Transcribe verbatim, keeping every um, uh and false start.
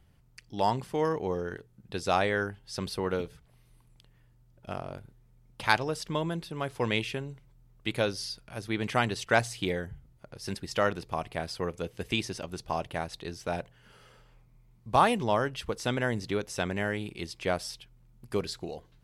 long for or desire some sort of uh, catalyst moment in my formation, because as we've been trying to stress here uh, since we started this podcast, sort of the, the thesis of this podcast is that by and large, what seminarians do at the seminary is just go to school.